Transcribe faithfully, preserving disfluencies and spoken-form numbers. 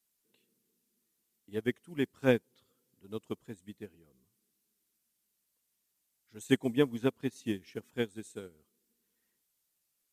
et avec tous les prêtres de notre presbytérium. Je sais combien vous appréciez, chers frères et sœurs,